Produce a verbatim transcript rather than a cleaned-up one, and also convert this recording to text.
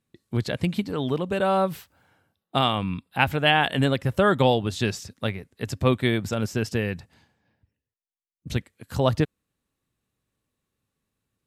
which I think he did a little bit of um, after that. And then like the third goal was just like, it, it's a Poku, it's unassisted. It's like a collective.